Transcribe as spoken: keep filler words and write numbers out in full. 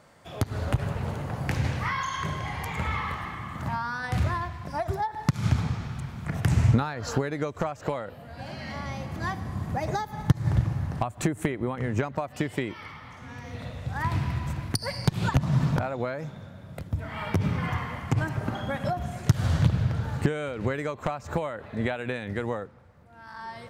Right, left, right, left. Nice. Way to go cross court. Right, left, right, left. Off two feet. We want you to jump off two feet. That away. Good. Way to go cross court. You got it in. Good work. Right,